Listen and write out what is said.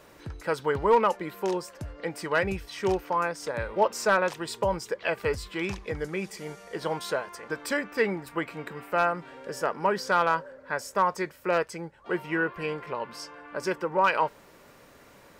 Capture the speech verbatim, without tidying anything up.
because we will not be forced into any surefire sale. What Salah's response to F S G in the meeting is uncertain. The two things we can confirm is that Mo Salah has started flirting with European clubs, as if the right offer